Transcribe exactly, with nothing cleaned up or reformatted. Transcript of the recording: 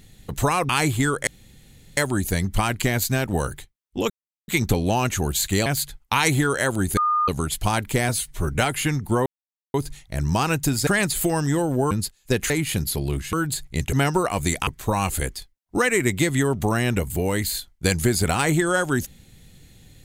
a proud I Hear Everything podcast network. Looking to launch or scale? I Hear Everything delivers podcast production, growth, and monetization. Transform your words that translation solutions into a member of the profit. Ready to give your brand a voice? Then visit I Hear Everything